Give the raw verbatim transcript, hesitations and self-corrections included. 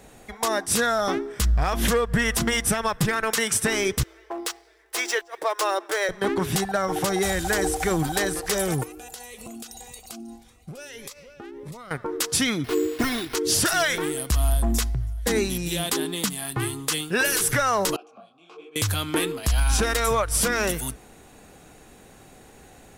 Afrobeat meets I'm a piano mixtape. D J drop on my bed, make me feel love for you. Let's go, let's go. Wait, one, two, three, say. Hey, let's go. Say what, say.